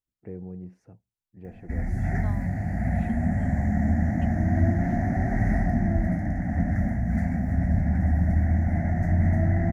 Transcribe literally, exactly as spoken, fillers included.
Premonição. Já chegou a assistir?